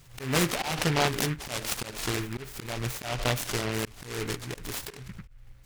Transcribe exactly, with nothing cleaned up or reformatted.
The late Arcanine impulse set were listed on the South Australian Heritage Register.